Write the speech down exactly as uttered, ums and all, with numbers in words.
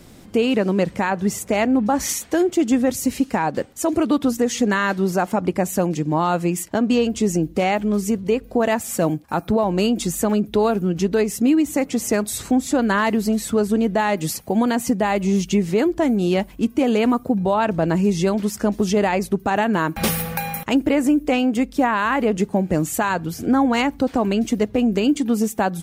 no mercado externo bastante diversificada. São produtos destinados à fabricação de móveis, ambientes internos e decoração. Atualmente são em torno de dois mil e setecentos funcionários em suas unidades, como nas cidades de Ventania e Telêmaco Borba, na região dos Campos Gerais do Paraná. A empresa entende que a área de compensados não é totalmente dependente dos Estados